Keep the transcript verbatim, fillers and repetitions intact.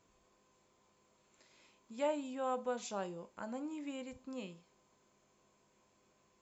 я ее обожаю она не верит ней